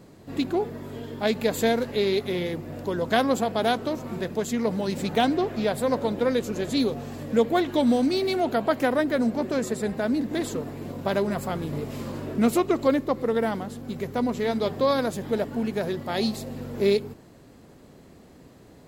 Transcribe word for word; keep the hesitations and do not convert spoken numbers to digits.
Hay que hacer, eh, eh, colocar los aparatos, después irlos modificando y hacer los controles sucesivos, lo cual como mínimo capaz que arranca en un costo de sesenta mil pesos para una familia. Nosotros con estos programas, y que estamos llegando a todas las escuelas públicas del país, eh,